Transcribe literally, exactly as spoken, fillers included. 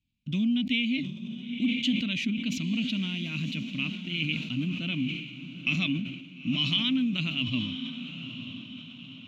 पदोन्नतेः उच्चतरशुल्कसंरचनायाः च प्राप्तेः अनन्तरम् अहं महानन्दः अभवम्।